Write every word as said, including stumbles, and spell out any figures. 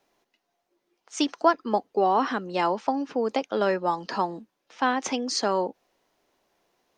接骨木果含有豐富的類黃酮、花青素